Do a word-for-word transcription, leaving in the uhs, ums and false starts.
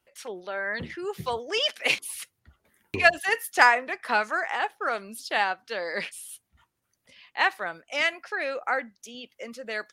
to learn who Philippe is. Because it's time to cover Ephraim's chapters. Ephraim and crew are deep into their